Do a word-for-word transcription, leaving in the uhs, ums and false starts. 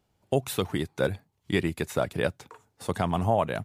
också skiter i rikets säkerhet, så kan man ha det.